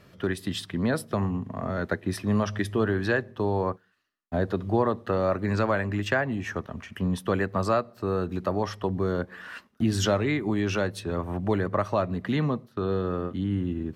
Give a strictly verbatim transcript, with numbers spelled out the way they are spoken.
туристическим местом. Так, если немножко историю взять, то этот город организовали англичане еще там, чуть ли не сто лет назад для того, чтобы из жары уезжать в более прохладный климат и